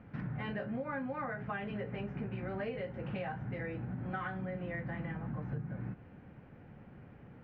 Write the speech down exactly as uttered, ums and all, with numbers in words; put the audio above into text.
And more and more we're finding that things can be related to chaos theory, nonlinear dynamical systems.